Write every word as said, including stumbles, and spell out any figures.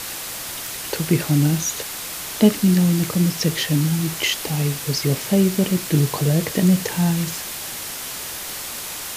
To be honest, let me know in the comment section which tie was your favorite. Do you collect any ties?